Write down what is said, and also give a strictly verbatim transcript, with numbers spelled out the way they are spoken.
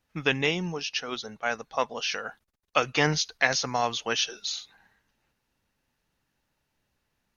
The name was chosen by the publisher, against Asimov's wishes.